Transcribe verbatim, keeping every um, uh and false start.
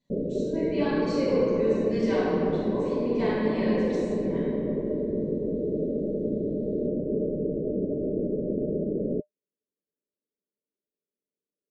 Üstüme bir anda şey olur, gözümde canlanır. O filmi kendin yaratırsın yani.